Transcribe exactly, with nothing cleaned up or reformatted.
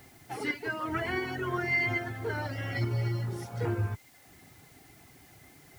Cigarette with a lipstick.